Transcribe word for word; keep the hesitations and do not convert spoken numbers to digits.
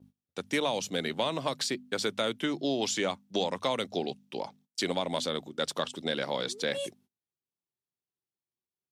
että tilaus meni vanhaksi ja se täytyy uusia vuorokauden kuluttua. Siinä on varmaan se joku kaksikymmentäneljä H S C.